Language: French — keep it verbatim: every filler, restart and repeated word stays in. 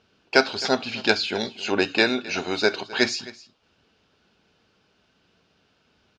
Quatre simplifications sur lesquelles je veux être précis.